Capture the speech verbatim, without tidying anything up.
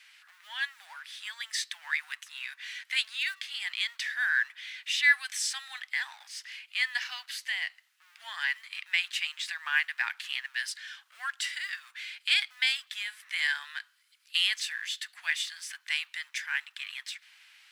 one more healing story with you that you can, in turn, share with someone else in the hopes that, one, it may change their mind about cannabis, or two, it may give them answers to questions that they've been trying to get answered.